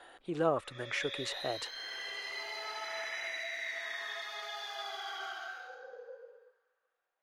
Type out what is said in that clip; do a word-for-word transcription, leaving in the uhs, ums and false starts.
He laughed and then shook his head.